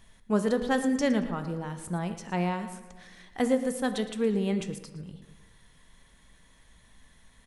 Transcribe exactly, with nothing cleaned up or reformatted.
"Was it a pleasant dinner party last night?" I asked, as if the subject really interested me.